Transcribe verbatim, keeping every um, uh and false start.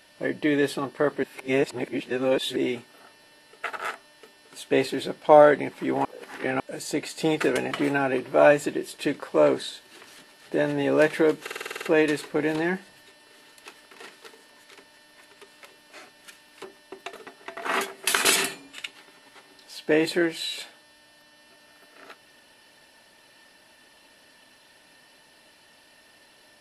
I do this on purpose. Yes, usually those the spacers apart. And if you want, you know, a sixteenth of it, I do not advise it. It's too close. Then the electrode plate is put in there. Spacers.